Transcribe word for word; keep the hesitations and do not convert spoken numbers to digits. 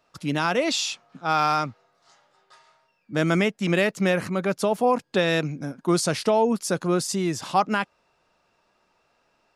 Wie er ist. Äh, wenn man mit ihm redet, merkt man sofort äh, einen gewissen Stolz, einen gewissen Hartnäckigkeit.